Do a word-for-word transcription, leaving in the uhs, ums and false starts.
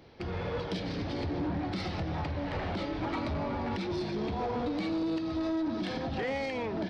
Gene!